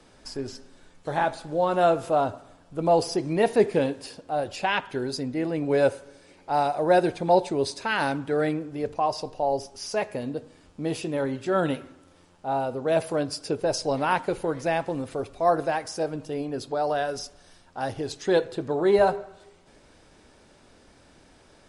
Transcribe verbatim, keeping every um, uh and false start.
is perhaps one of uh, the most significant uh, chapters in dealing with uh, a rather tumultuous time during the Apostle Paul's second missionary journey. Uh, the reference to Thessalonica, for example, in the first part of Acts seventeen, as well as uh, his trip to Berea.